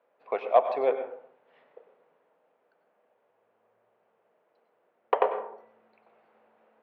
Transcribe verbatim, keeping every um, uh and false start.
push up to it,